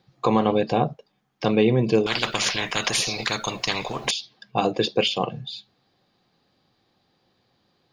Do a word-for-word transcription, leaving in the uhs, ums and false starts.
Com a novetat, també hem introduït la possibilitat de sindicar continguts a altres persones.